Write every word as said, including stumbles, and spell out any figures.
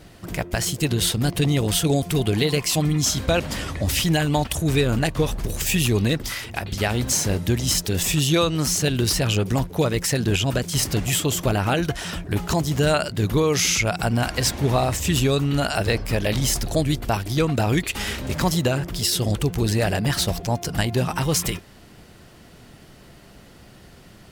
Capacité de se maintenir au second tour de l'élection municipale, ont finalement trouvé un accord pour fusionner. À Biarritz, deux listes fusionnent, celle de Serge Blanco avec celle de Jean-Baptiste Dussault-Laralde. Le candidat de gauche, Anna Escoura, fusionne avec la liste conduite par Guillaume Baruch, des candidats qui seront opposés à la maire sortante Maïder Arosté.